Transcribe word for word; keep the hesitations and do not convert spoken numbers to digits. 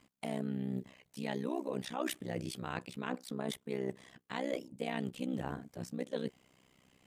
ähm, Dialoge und Schauspieler, die ich mag. Ich mag zum Beispiel all deren Kinder, das mittlere